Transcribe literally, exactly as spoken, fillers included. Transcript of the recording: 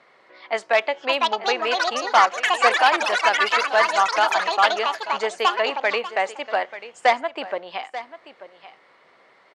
इस बैठक में मुंबई में थीम पार्क सरकारी दस्तावेजों पर मौका अनिवार्य जैसे कई बड़े फैसले पर सहमति बनी है।